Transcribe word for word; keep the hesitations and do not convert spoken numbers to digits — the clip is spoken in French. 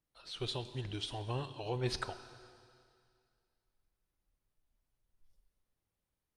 soixante mille deux cent vingt Romescan.